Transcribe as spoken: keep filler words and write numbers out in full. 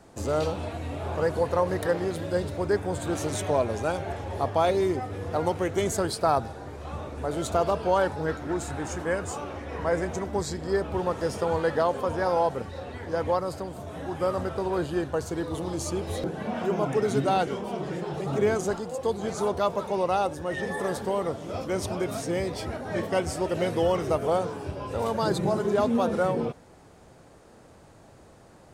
Para encontrar um mecanismo de a gente poder construir essas escolas, né? A P A I, ela não pertence ao Estado, mas o Estado apoia com recursos, investimentos, mas a gente não conseguia, por uma questão legal, fazer a obra. E agora nós estamos mudando a metodologia em parceria com os municípios. E uma curiosidade, tem crianças aqui que todos os dias se deslocavam para Colorado, imagina o transtorno, crianças com deficiente, tem que ficar de deslocamento do ônibus, da van. Então é uma escola de alto padrão.